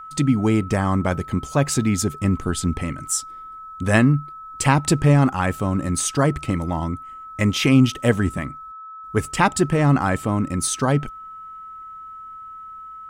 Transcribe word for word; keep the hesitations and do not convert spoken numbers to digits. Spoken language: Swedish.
to be weighed down by the complexities of in-person payments. Then, Tap to Pay on iPhone and Stripe came along and changed everything. With Tap to Pay on iPhone and Stripe,